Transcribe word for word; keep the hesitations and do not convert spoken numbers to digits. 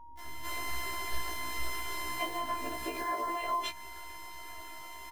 And then I'm going to figure out where my